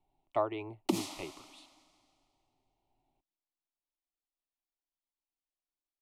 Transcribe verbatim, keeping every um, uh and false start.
Starting newspapers.